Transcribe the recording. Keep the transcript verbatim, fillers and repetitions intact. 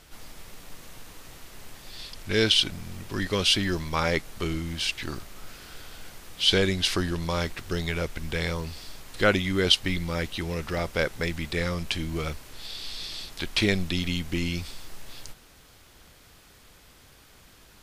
This, where you're going to see your mic boost, your settings for your mic to bring it up and down. If you've got a U S B mic, you want to drop that maybe down to uh, to ten D D B.